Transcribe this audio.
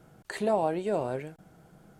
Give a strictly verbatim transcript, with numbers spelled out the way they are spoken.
klargör